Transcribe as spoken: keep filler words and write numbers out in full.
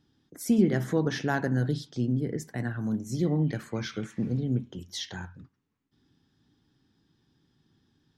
Ziel der vorgeschlagenen Richtlinie ist eine Harmonisierung der Vorschriften in den Mitgliedstaaten.